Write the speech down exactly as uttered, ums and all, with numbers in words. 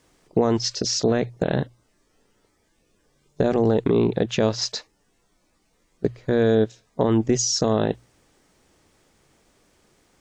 once to select that, that'll let me adjust the curve on this side.